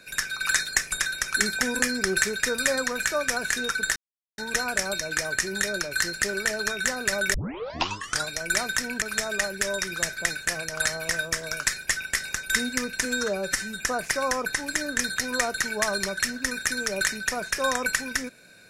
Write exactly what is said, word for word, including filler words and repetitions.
Y corrieron siete leguas, todas siete curarada, y al fin de las siete leguas ya la lloviva, y al fin ya la lloviva cansada. Filho-te a ti, pastor, pude vir por la tu alma, filho-te a ti, pastor, pude